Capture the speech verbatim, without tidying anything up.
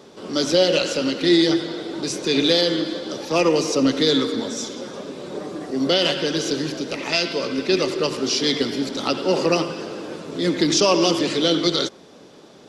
مزارع سمكية لاستغلال الثروة السمكية اللي في مصر. وامبارح كان لسه في افتتاحات، وقبل كده في كفر الشيخ كان في افتتاحات أخرى. يمكن إن شاء الله في خلال بضع